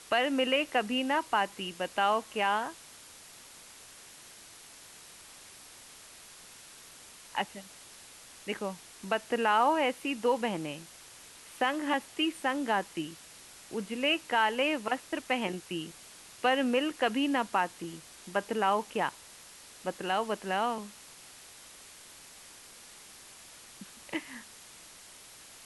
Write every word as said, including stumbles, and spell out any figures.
पर मिले कभी ना पाती, बताओ क्या। अच्छा देखो, बतलाओ ऐसी दो बहनें, संग हंसती संग गाती, उजले काले वस्त्र पहनती, पर मिल कभी ना पाती, बतलाओ क्या। बतलाओ बतलाओ।